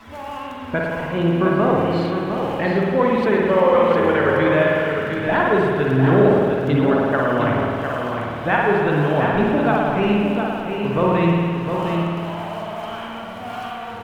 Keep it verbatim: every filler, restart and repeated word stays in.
That's paying for votes. And before you say, oh, nobody would ever do that, that was the norm in North Carolina. That was the norm. People got paid for voting, voting